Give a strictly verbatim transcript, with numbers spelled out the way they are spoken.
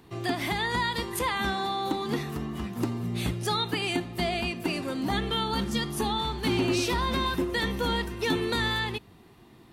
The hell out of town. Don't be a baby. Remember what you told me. Shut up and put your